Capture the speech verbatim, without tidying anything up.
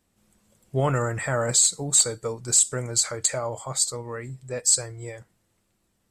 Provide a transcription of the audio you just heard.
Warner and Harris also built the Springers Hotel hostelry that same year.